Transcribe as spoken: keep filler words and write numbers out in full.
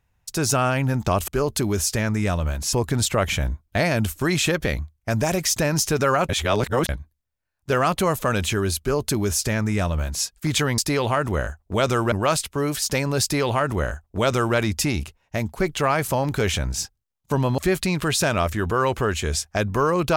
Designed and thought built to withstand the elements, full construction, and free shipping. And that extends to their outdoor. Their outdoor furniture is built to withstand the elements, featuring steel hardware, weather rust-proof stainless steel hardware, weather-ready teak, and quick-dry foam cushions. From a fifteen percent off your Burrow purchase at burrow dot